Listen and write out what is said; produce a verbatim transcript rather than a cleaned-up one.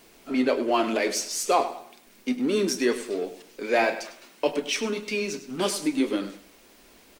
mean that one life stopped. It means, therefore, that opportunities must be given